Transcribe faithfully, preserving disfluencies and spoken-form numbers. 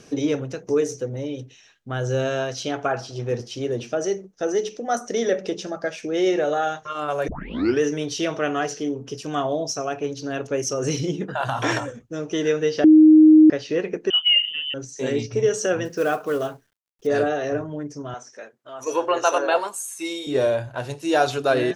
lia muita coisa também, mas ah, tinha a parte divertida de fazer, fazer tipo umas trilhas, porque tinha uma cachoeira lá. Ah, legal. Eles mentiam para nós que, que tinha uma onça lá, que a gente não era para ir sozinho. Não queriam deixar a cachoeira, que a gente queria se aventurar por lá. Que era, era muito massa, cara. Nossa, o vovô plantava essa... melancia. A gente ia ajudar é. ele